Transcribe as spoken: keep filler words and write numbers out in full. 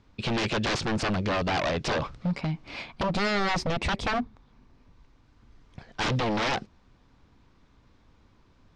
you can make adjustments on the go that way too. Okay. And do you use NutriQ? I do not.